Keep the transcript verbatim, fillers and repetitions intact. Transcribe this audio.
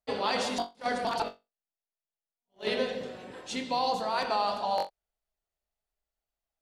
why she starts boxing. Believe it? She balls her eyeball all